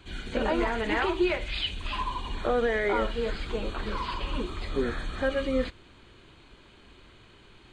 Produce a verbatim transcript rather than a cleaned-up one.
Is he down and out? You can hear. Oh, there he is. Oh, he escaped. He escaped. Yeah. How did he escape?